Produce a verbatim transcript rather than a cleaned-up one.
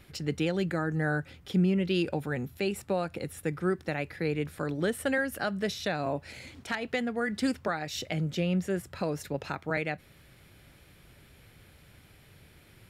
to the Daily Gardener community over in Facebook. It's the group that I created for listeners of the show. Type in the word toothbrush and James's post will pop right up.